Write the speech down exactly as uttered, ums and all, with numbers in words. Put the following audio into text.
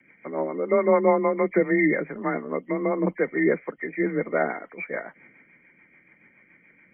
No, no, no, no, no, no, no te rías, hermano, no, no, no, no te rías, porque sí es verdad, o sea,